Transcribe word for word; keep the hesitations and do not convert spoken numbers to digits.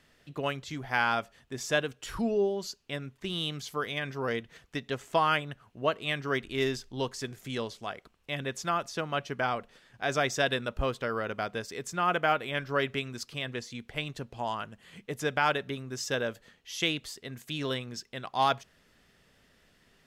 going to have this set of tools and themes for Android that define what Android is, looks, and feels like. And it's not so much about, as I said in the post I wrote about this, it's not about Android being this canvas you paint upon. It's about it being this set of shapes and feelings and objects